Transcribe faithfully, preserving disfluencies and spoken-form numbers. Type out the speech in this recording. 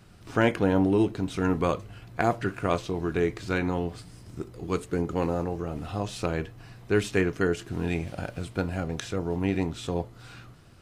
Frankly, I'm a little concerned about after crossover day, because I know th what's been going on over on the House side. Their State Affairs Committee uh, has been having several meetings, so